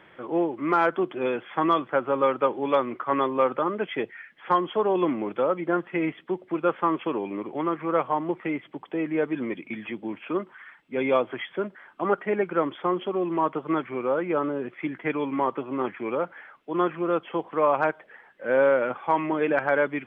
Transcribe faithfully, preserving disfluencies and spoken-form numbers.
O mədud e, sanal fəzalarda olan kanallardandır ki, sansor olunmur da. Birdən Facebook burada sansor olunur. Ona görə hamı Facebookda eləyə bilmir ilgi qursun ya yazışsın. Amma Telegram sansor olmadığına görə, yəni filtr olmadığına görə, ona görə çox rahat e, hamı elə hərə bir